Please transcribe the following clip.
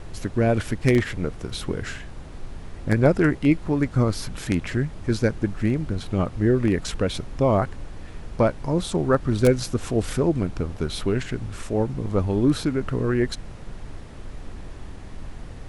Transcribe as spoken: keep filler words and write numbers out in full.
is the gratification of this wish. Another equally constant feature is that the dream does not merely express a thought, but also represents the fulfillment of this wish in the form of a hallucinatory experience.